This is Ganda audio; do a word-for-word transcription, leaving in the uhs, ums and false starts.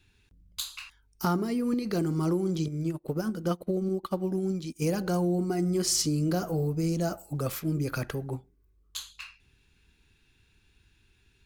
Amayuuni gano malungi nnyo kubanga gakuumuuka bulungi era gawooma nnyo singa obeera ogafumbye katogo.